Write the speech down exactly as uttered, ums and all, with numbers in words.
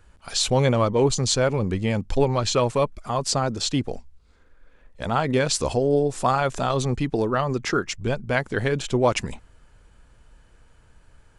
I swung into my bosun's saddle and began pulling myself up outside the steeple. And I guess the whole five thousand people around the church bent back their heads to watch me.